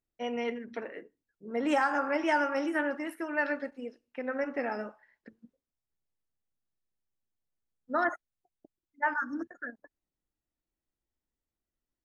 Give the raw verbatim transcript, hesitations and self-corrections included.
en el... Me he liado, me he liado, Melissa, no tienes que volver a repetir, que no me he enterado. No, es que me he liado, dime otra.